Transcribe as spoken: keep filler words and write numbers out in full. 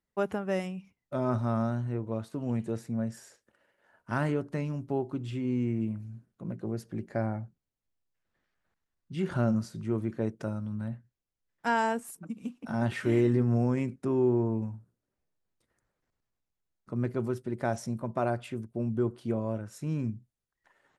Boa também. Aham, eu gosto muito, assim, mas. Ah, eu tenho um pouco de. Como é que eu vou explicar? De ranço de ouvir Caetano, né? Ah, sim. Acho ele muito. Como é que eu vou explicar assim, comparativo com o Belchior, assim?